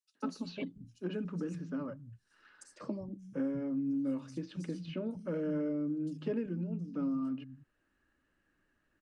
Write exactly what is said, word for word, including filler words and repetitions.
Attention. Le jeune poubelle, c'est ça, ouais. C'est trop marrant. Euh, alors, question, question. Euh, quel est le nom d'un, du